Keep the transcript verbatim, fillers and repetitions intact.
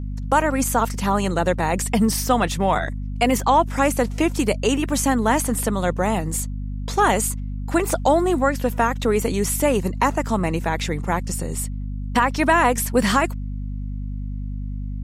buttery soft Italian leather bags, and so much more. And is all priced at fifty to eighty percent less than similar brands. Plus, Quince only works with factories that use safe and ethical manufacturing practices. Pack your bags with high